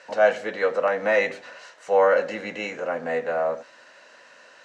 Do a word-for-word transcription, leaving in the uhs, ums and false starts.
montage video that I made for a D V D that I made. Uh,